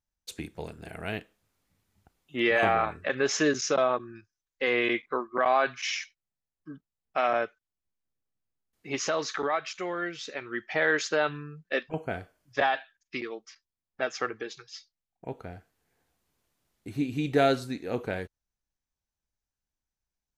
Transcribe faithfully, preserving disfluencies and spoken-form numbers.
people in there, right? Yeah, and this is um a garage. Uh, he sells garage doors and repairs them. At okay. That field, that sort of business. Okay. He he does the okay.